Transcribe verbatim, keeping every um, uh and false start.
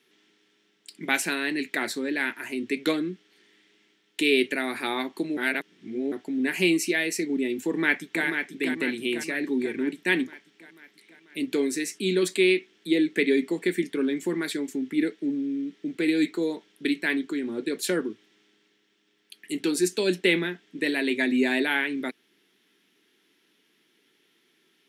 basada en el caso de la agente Gunn, que trabajaba como una, como una agencia de seguridad informática de inteligencia del gobierno británico. Entonces, y, los que, y el periódico que filtró la información fue un, un, un periódico británico llamado The Observer. Entonces, todo el tema de la legalidad de la invasión